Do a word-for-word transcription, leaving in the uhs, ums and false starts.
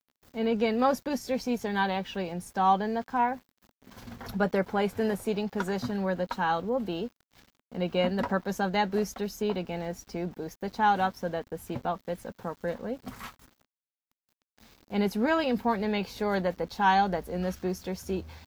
And again, most booster seats are not actually installed in the car, but they're placed in the seating position where the child will be. And again, the purpose of that booster seat, again, is to boost the child up so that the seatbelt fits appropriately. And it's really important to make sure that the child that's in this booster seat